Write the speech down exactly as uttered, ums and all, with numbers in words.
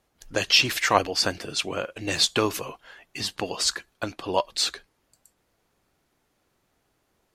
Their chief tribal centers were Gnezdovo, Izborsk, and Polotsk.